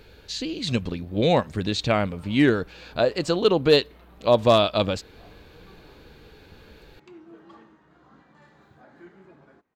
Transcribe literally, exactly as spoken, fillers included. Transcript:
seasonably warm for this time of year. Uh, it's a little bit of a, of a